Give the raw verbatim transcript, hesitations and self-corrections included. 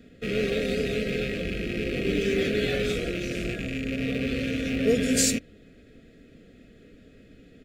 Well, this